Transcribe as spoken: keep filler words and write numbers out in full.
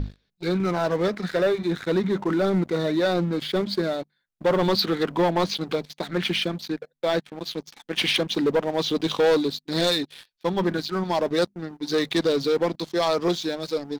لأن العربيات الخليجي الخليجي كلها متهيئة إن الشمس يعني بره مصر غير جوه مصر. أنت ما تستحملش الشمس، أنت قاعد في مصر ما تستحملش الشمس اللي بره مصر دي خالص نهائي. فهم بينزلوا لهم عربيات من زي كده، زي برضه في ع- روسيا مثلا